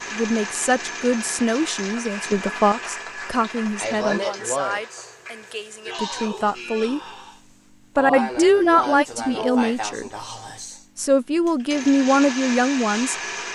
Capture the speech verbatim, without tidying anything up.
would make such good snowshoes, answered the fox, cocking his head on one side and gazing at the tree thoughtfully. But I do not like to be ill-natured. So if you will give me one of your young ones,